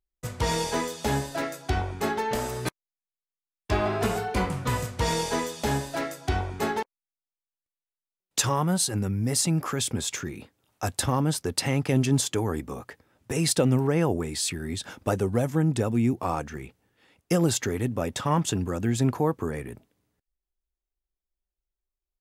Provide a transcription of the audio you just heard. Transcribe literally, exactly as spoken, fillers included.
Thomas and the Missing Christmas Tree, a Thomas the Tank Engine storybook, based on the Railway series by the Reverend W. Awdry, illustrated by Thompson Brothers Incorporated.